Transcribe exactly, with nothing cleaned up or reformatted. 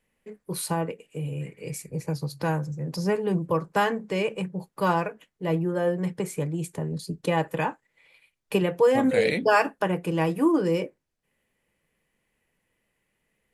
usar eh, es- esa sustancia. Entonces, lo importante es buscar la ayuda de un especialista, de un psiquiatra, que le pueda Ok. medicar para que le ayude